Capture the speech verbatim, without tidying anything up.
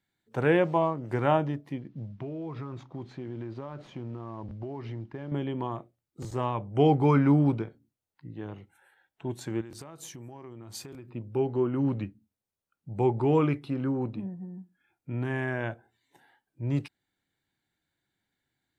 Treba graditi božansku civilizaciju na Božjim temeljima za bogoljude. Jer tu civilizaciju moraju naseliti bogoljudi. Bogoliki ljudi. Mm-hmm. Ne nič